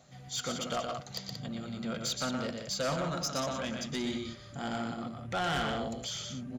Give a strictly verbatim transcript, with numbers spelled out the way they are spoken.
scrunched up, and you'll need to expand it. So I want that start frame to be um, about